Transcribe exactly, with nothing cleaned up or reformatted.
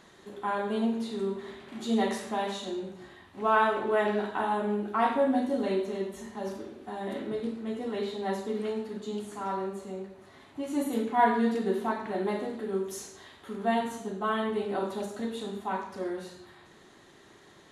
are linked to gene expression, while when um, hypermethylated has, uh, methylation has been linked to gene silencing. This is in part due to the fact that methyl groups prevent the binding of transcription factors